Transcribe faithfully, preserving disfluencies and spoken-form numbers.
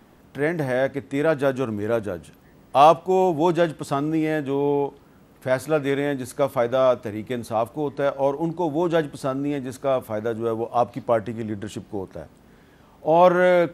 Trend है कि तेरा जज और मेरा जज, आपको वो जज पसंद नहीं है जो फैसला दे रहे हैं जिसका फ़ायदा तहरीक इंसाफ को होता है, और उनको वो जज पसंद नहीं है जिसका फ़ायदा जो है वो आपकी पार्टी की लीडरशिप को होता है। और